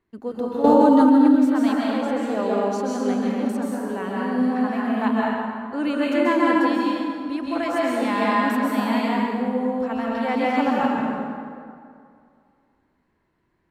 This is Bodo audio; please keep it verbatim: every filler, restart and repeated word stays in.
गथ'खौ नों मोसानाय फरायसालियाव सोलोंनायनि खरसाखौ लानो हानाय नंला। ओरैबायदि नाङोदि बे फरायसालिया मोसानाय आयदाखौ फालांगियारि खालामा।